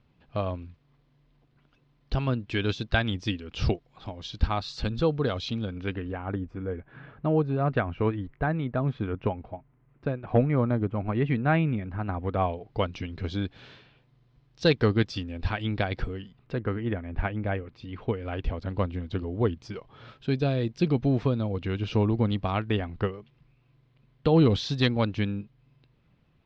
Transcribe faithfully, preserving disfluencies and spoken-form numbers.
嗯，他们觉得是丹尼自己的错，哦，是他承受不了新人这个压力之类的。那我只要讲说，以丹尼当时的状况，在红牛那个状况，也许那一年他拿不到冠军，可是再隔个几年他应该可以，再隔个一两年他应该有机会来挑战冠军的这个位置哦。所以在这个部分呢，我觉得就说，如果你把两个都有世界冠军